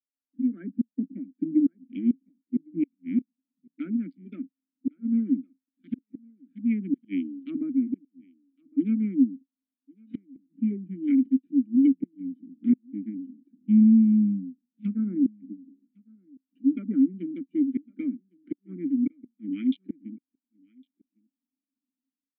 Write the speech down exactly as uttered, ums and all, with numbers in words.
라이프 등등 난리 났습니다. 왜냐면 하기에는 아 맞아요. 왜냐면 피연생이라는 제품을 눌렸거든요. 음 화가 나는 정답이 아닌 정답 지어도 되니까 그 상황에 정답 와이시가